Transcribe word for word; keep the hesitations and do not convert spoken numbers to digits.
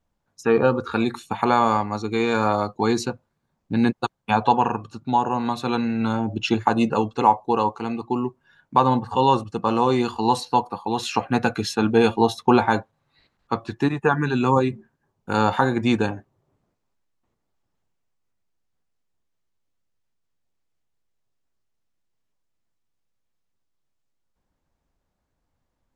سيئة بتخليك في حالة مزاجية كويسة، إن أنت يعتبر بتتمرن مثلا، بتشيل حديد أو بتلعب كورة أو الكلام ده كله. بعد ما بتخلص بتبقى اللي هو إيه، خلصت طاقتك، خلصت شحنتك السلبية، خلصت كل حاجة. فبتبتدي تعمل اللي هو إيه، آه، حاجة جديدة يعني.